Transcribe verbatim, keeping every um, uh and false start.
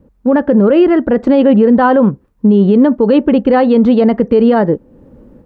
உனக்கு நுரையீரல் பிரச்சனைகள் இருந்தாலும் நீ இன்னும் புகைப்பிடிக்கிறாய் என்று எனக்கு தெரியாது.